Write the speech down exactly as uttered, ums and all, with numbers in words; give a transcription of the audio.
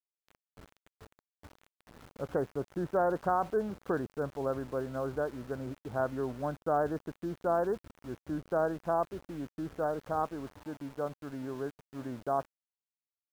Okay, so two-sided comping, pretty simple. Everybody knows that. You're going to have your one-sided to two-sided, your two-sided copy to your two-sided copy, which should be done through the through the doc